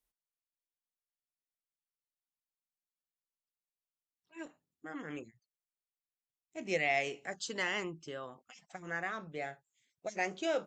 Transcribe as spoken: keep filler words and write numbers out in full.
Eh, mamma mia. E direi, accidenti, oh, eh, fa una rabbia. Guarda, anch'io